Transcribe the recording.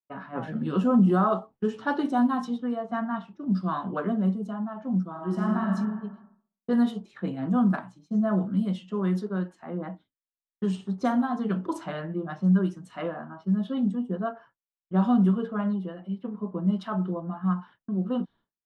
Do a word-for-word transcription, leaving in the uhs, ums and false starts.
还有什么？有的时候你就要就是他对加拿大其实对加拿大是重创，我认为对加拿大重创，对加拿大的经济真的是很严重的打击。现在我们也是周围这个裁员，就是加拿大这种不裁员的地方，现在都已经裁员了。现在所以你就觉得，然后你就会突然就觉得，哎，这不和国内差不多吗？哈，我为